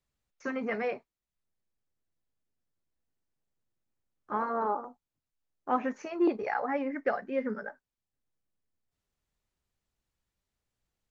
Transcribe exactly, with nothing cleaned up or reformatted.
兄弟姐妹？哦哦，是亲弟弟啊，我还以为是表弟什么的。